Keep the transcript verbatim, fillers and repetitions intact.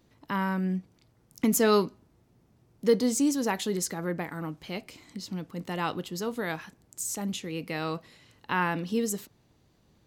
Um, and so the disease was actually discovered by Arnold Pick. I just want to point that out, which was over a century ago. Um, he was the